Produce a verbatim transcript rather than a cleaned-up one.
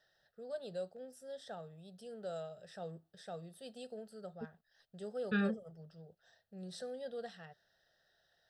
如果你的工资少于一定的少少于最低工资的话，你就会有各种嗯的补助。你生越多的孩